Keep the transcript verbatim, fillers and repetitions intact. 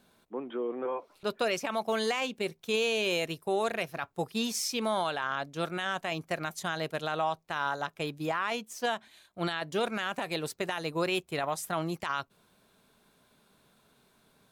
Buongiorno. Dottore, siamo con lei perché ricorre fra pochissimo la giornata internazionale per la lotta all'H I V AIDS, una giornata che l'ospedale Goretti, la vostra unità,